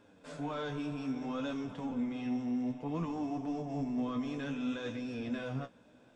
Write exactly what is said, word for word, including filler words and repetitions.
أفواههم ولم تؤمن قلوبهم ومن الذين